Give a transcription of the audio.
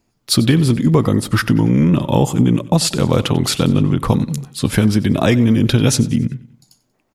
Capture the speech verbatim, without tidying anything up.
Zudem sind Übergangsbestimmungen auch in den Osterweiterungsländern willkommen, sofern sie den eigenen Interessen dienen.